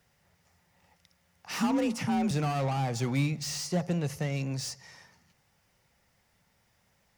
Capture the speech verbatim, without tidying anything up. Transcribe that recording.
How many times in our lives are we stepping to things